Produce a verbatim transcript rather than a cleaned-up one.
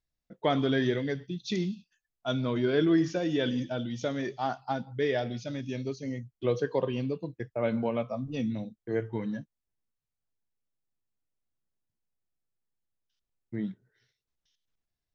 cuando le dieron el pichín al novio de Luisa y a, Li- a Luisa me, a, a- ve a Luisa metiéndose en el closet corriendo porque estaba en bola también, ¿no? Qué vergüenza. Uy,